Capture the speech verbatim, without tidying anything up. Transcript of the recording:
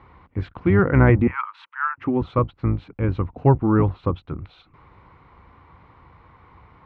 as clear an idea of spiritual substance as of corporeal substance.